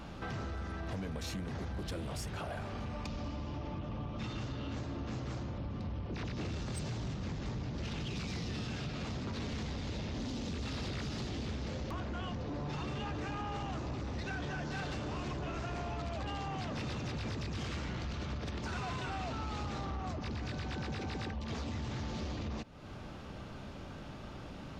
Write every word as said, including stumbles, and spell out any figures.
हमें मशीनों को कुचलना सिखाया।